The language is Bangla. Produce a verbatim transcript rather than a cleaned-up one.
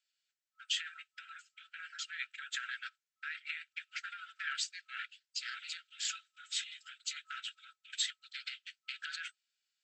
সে বিদ্যমান আসলে কেউ জানে না, তাই একটু আলোতে আসতে পারে যে আমি যে পরিশ্রম করছি এবং যে কাজগুলো করছি প্রতিদিন এই কাজের